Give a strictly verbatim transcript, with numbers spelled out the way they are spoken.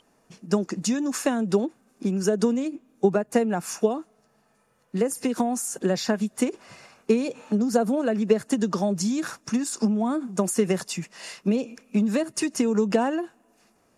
Donc Dieu nous fait un don, il nous a donné au baptême la foi, l'espérance, la charité, et nous avons la liberté de grandir plus ou moins dans ces vertus. Mais une vertu théologale